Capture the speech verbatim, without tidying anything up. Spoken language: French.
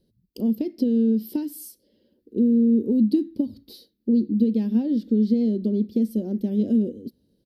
En fait, heu, face, heu, aux deux portes, oui, de garage que j'ai, heu, dans mes pièces intérieures, heu